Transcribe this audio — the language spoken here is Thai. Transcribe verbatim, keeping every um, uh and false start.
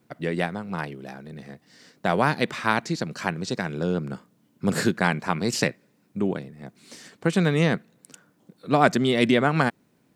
แบบเยอะแยะมากมายอยู่แล้วเนี่ยนะฮะแต่ว่าไอ้พาร์ทที่สำคัญไม่ใช่การเริ่มเนาะมันคือการทำให้เสร็จด้วยนะครับเพราะฉะนั้นเนี่ยเราอาจจะมีไอเดียมากมาย